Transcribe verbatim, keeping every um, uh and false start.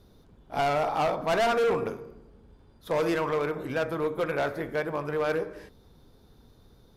പല ആളുകളുണ്ട്, സ്വാധീനമുള്ളവരും ഇല്ലാത്തവരും ഒക്കെ ഉണ്ട്, രാഷ്ട്രീയക്കാർ, മന്ത്രിമാർ.